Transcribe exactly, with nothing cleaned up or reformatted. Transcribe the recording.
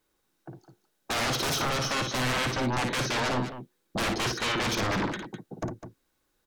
Adostasun oso zabaletan nekez egon daitezkeela esan du.